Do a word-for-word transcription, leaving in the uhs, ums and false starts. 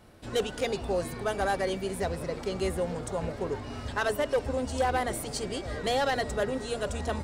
nebi chemicals kubanga bagala enviri zaabwe zirabikengeza omuntu omukulu abazadde okulungiya abaana si kibi naye abaana tubalungiye nga tuyita